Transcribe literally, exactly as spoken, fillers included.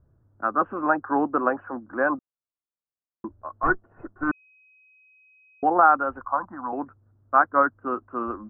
Uh, this is Link Road that links from Glen out to Wallad as a county road back out to, to